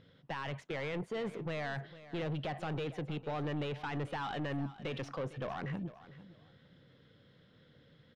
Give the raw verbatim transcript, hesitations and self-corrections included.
bad experiences where, you know, he gets on dates with people and then they find this out and then they just close the door on him.